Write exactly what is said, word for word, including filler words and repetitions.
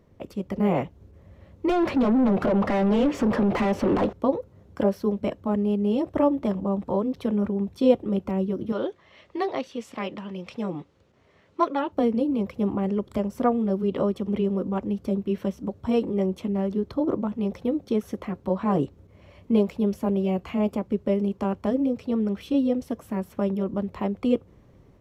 ចេតនានាងខ្ញុំនិងក្រុមការងារសង្ឃឹមថាសម្ដេចពុកក្រសួងពាក់ព័ន្ធនានាព្រមទាំងបងប្អូនជនរួមជាតិមេត្តាយោគយល់និងអធិស្ឋានដល់នាងខ្ញុំមកដល់ពេលនេះនាងខ្ញុំបានលុបទាំងស្រុងនៅវីដេអូចម្រៀងមួយបទនេះចេញពី Facebook Page និង Channel YouTube របស់នាងខ្ញុំជាស្ថាពរហើយនាងខ្ញុំសន្យាថាចាប់ពីពេលនេះតទៅនាងខ្ញុំនឹងព្យាយាមសិក្សាស្វែងយល់បន្ថែមទៀត